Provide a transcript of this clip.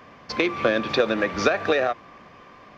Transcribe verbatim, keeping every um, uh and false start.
escape plan to tell them exactly how